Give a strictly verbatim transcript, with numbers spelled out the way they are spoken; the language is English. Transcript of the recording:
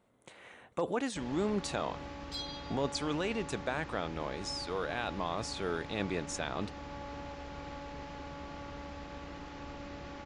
But what is room tone? Well, it's related to background noise, or atmos, or ambient sound.